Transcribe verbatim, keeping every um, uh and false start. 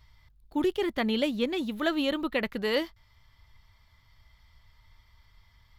குடிக்கிற தண்ணில என்ன இவ்வளவு எறும்பு கிடக்குது?